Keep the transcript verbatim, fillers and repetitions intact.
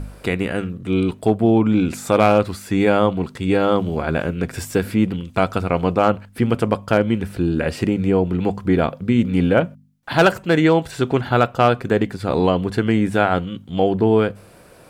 يعني أن بالقبول الصلاة والصيام والقيام، وعلى أنك تستفيد من طاقة رمضان فيما تبقى منه في العشرين يوم المقبلة بإذن الله. حلقتنا اليوم ستكون حلقة كذلك إن شاء الله متميزة عن موضوع